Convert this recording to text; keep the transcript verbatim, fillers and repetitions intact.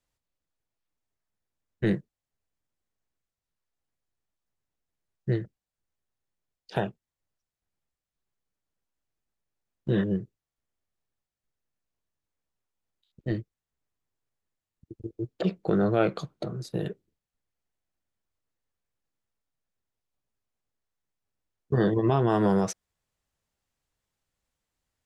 うん、うん、はい。うん、うん、うん。結構長かったんですね。うん、まあまあまあまあ。